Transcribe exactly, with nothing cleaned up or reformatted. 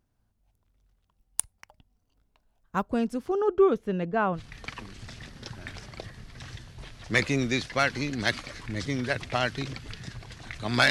Akwentufo no duru Senegal. Making this party, making that party, combine